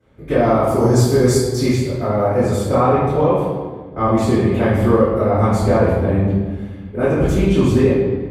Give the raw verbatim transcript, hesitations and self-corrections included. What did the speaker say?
uh, for his first test uh, as a starting twelve. Um, he certainly came through it uh, unscathed, and you know, the potential's there.